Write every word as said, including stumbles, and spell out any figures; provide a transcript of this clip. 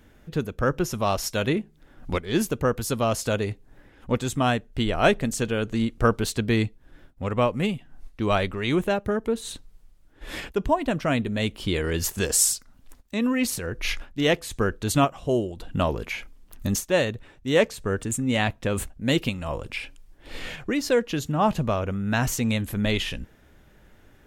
To the purpose of our study? What is the purpose of our study? What does my P I consider the purpose to be? What about me? Do I agree with that purpose? The point I'm trying to make here is this. In research, the expert does not hold knowledge. Instead, the expert is in the act of making knowledge. Research is not about amassing information.